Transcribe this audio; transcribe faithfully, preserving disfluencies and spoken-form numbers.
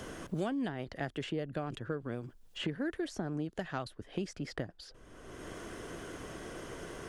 One night after she had gone to her room, she heard her son leave the house with hasty steps.